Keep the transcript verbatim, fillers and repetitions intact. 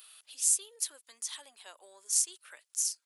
He seemed to have been telling her all the secrets.